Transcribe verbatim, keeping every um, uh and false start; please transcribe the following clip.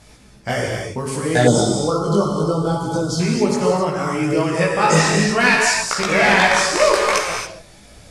Hey, we're free. Hey. What we're doing? We're going back to Tennessee. What's going on? Are you going hip hop? Congrats! Congrats!